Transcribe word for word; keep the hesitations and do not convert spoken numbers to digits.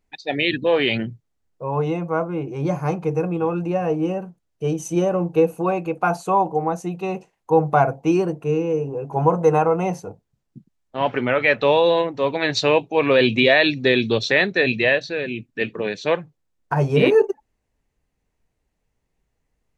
Samir, ¿todo bien? Oye, papi, ella, ajá, ¿en qué terminó el día de ayer? ¿Qué hicieron? ¿Qué fue? ¿Qué pasó? ¿Cómo así que compartir? ¿Qué? ¿Cómo ordenaron eso? No, primero que todo, todo comenzó por lo del día del, del docente, del día ese del, del profesor. Ayer era Y el